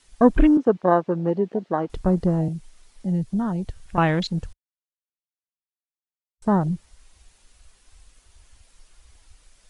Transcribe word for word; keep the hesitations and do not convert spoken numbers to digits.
Openings above emitted the light by day, and at night fires and sun.